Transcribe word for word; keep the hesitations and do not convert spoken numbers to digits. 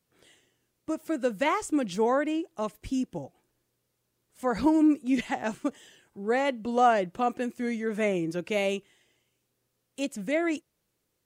But for the vast majority of people for whom you have red blood pumping through your veins, okay, it's very